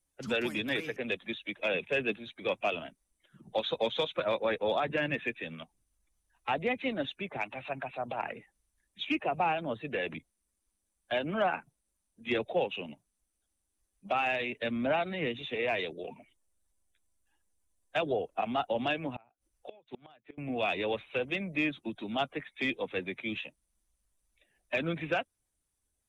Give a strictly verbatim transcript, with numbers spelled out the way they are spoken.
Very good. No, second deputy speaker, uh, first deputy speaker of parliament, or or suspect or or agent sitting. No, I didn't change the speaker and Kasankasa by speaker by no see Debbie, and ra the course on by a Mrani say I a woman. I will or my muha call to my team. There was seven days automatic stay of execution, and notice that